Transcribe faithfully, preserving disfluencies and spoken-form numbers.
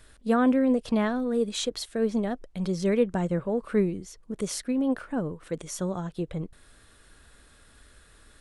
Yonder in the canal lay the ships frozen up and deserted by their whole crews, with the Screaming Crow for the sole occupant.